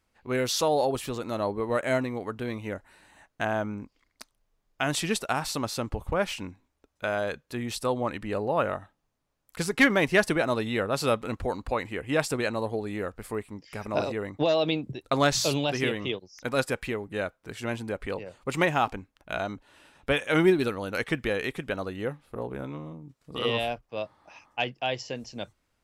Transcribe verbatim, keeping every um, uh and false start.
Whereas Saul always feels like, no, no, we're earning what we're doing here. Um, and she just asks him a simple question. Uh, do you still want to be a lawyer? Because keep in mind, he has to wait another year. This is an important point here. He has to wait another whole year before he can have another uh, hearing. Well, I mean, unless, unless the hearing, he appeals. Unless the appeal, yeah. She mentioned the appeal, yeah. which may happen. Um, but I mean, we, we don't really know. It could be. A, it could be another year for all we know. Yeah, but I, I sense an